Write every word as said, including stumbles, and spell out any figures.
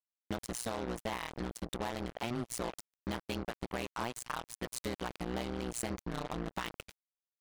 Not a soul was there, not a dwelling of any sort, nothing but the great ice house that stood like a lonely sentinel on the bank.